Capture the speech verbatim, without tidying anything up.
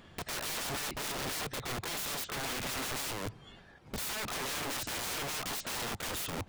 de concursos como el Gran Premio. Cinco grandes de Silva hasta el ocaso.